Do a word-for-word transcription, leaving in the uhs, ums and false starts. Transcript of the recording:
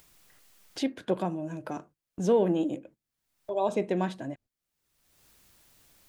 チップとかもなんか象に笑わせてましたね。